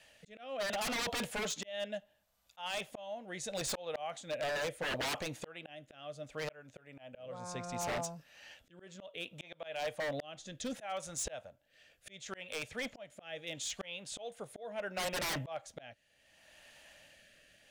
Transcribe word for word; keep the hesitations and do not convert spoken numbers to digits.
You know, an unopened first-gen iPhone recently sold at auction at L A for a whopping thirty-nine thousand three hundred thirty-nine dollars and sixty cents. Wow. The original eight gigabyte iPhone launched in two thousand seven, featuring a three point five inch screen, sold for four hundred ninety-nine bucks back.